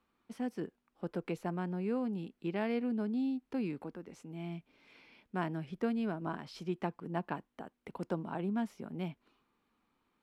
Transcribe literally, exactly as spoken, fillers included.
さず仏様のようにいられるのにということですね。まあ、あの人にはまあ知りたくなかったってこともありますよね。